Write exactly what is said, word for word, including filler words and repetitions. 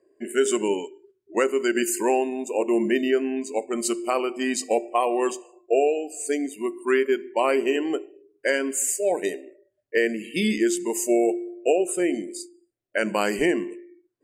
invisible, whether they be thrones or dominions or principalities or powers, all things were created by him and for him. And he is before all things, and by him